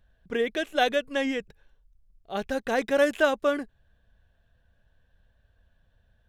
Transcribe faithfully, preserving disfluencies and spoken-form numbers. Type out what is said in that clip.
ब्रेकच लागत नाहीयेत. आता काय करायचं आपण?